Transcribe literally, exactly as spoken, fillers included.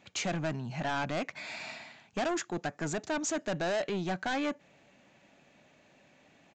Červený Hrádek. Jaroušku, tak zeptám se tebe, jaká je